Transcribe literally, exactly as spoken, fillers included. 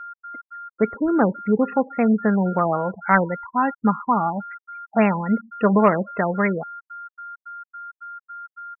The two most beautiful things in the world are the Taj Mahal and Dolores del Rio.